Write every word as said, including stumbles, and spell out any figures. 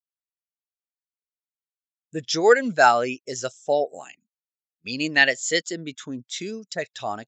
The Jordan Valley is a fault line, meaning that it sits in between two tectonic